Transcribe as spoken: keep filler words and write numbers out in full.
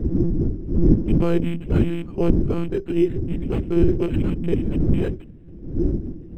Die beiden kleinen Kreuzfahrer Dresden-Kassel überstanden es jetzt.